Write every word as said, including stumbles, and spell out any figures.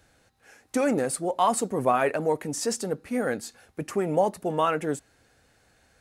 Doing this will also provide a more consistent appearance between multiple monitors.